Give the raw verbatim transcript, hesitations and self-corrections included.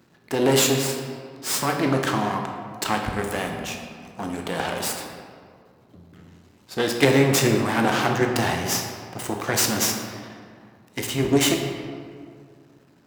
Delicious, slightly macabre type of revenge on your dear host. So it's getting to around one hundred days before Christmas. If you wish it,